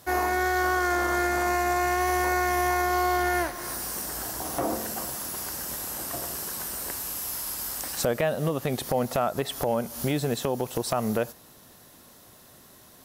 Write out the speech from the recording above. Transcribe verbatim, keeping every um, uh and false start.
So again, another thing to point out at this point, I'm using this orbital sander.